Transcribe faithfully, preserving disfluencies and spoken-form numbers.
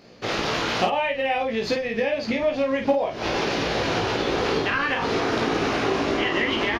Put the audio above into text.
All right, now, you see, Dennis, give us a report. Nada. Yeah, there you go.